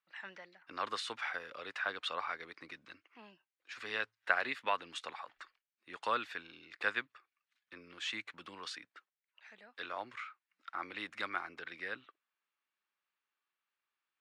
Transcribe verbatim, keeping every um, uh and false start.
الحمد لله. النهارده الصبح قريت حاجه بصراحه عجبتني جدا. مم. شوف، هي تعريف بعض المصطلحات. يقال في الكذب انه شيك بدون رصيد. حلو. العمر عمليه جمع عند الرجال